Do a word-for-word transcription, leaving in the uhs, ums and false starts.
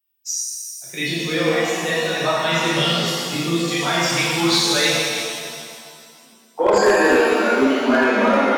Acredito eu, aí você deve ter levado mais demandas devido ao uso de mais recursos aí. Com certeza, é muito mais demanda.